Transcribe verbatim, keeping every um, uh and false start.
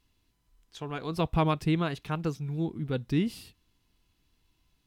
schon bei uns auch ein paar Mal Thema, ich kannte es nur über dich.